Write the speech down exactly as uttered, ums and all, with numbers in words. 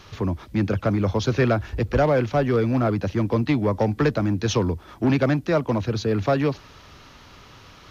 mientras Camilo José Cela esperaba el fallo en una habitación contigua, completamente solo. Únicamente al conocerse el fallo,